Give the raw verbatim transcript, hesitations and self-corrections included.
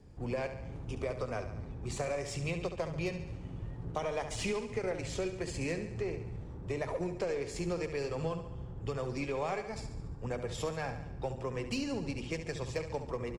y peatonal. Mis agradecimientos también para la acción que realizó el presidente de la Junta de Vecinos de Pedro Montt, don Audilio Vargas, una persona comprometida, un dirigente social comprometido